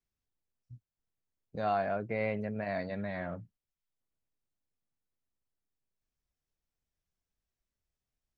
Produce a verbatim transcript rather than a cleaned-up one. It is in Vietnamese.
Rồi, ok, nhanh nào, nhanh nào.